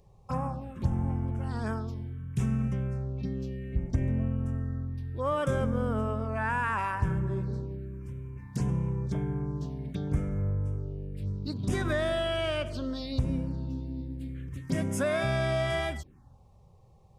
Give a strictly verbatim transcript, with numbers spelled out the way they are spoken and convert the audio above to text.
all around. Whatever I need, you give it to me. It takes